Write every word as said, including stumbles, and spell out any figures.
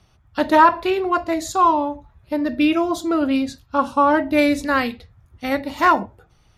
adapting what they saw in the Beatles movies A Hard Day's Night and Help.